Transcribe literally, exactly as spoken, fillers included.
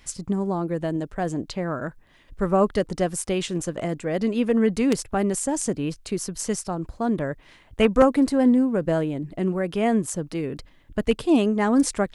no longer than the present terror, provoked at the devastations of Edred and even reduced by necessity to subsist on plunder, they broke into a new rebellion and were again subdued. But the king now instructed